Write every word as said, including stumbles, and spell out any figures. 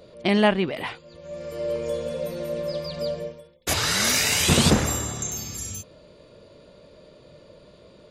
en la ribera.